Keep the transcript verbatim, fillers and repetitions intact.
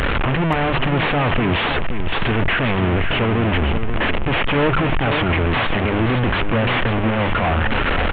twenty miles to the southeast stood a train with killed engine, hysterical passengers, and a looted express and mail car.